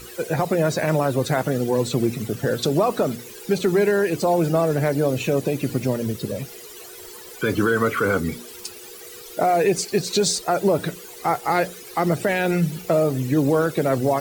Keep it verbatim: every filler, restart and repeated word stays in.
helping us analyze what's happening in the world so we can prepare. So welcome, Mister Ritter. It's always an honor to have you on the show. Thank you for joining me today. Thank you very much for having me. Uh, it's it's just, uh, look, I, I, I'm a fan of your work, and I've watched